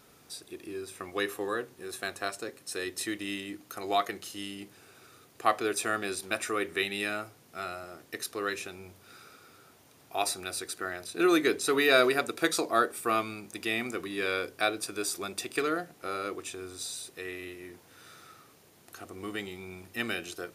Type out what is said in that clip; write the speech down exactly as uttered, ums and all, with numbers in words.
It is from WayForward. It is fantastic. It's a two D kind of lock and key. Popular term is Metroidvania uh, exploration awesomeness experience. It's really good. So we uh, we have the pixel art from the game that we uh, added to this lenticular, uh, which is a kind of a moving image that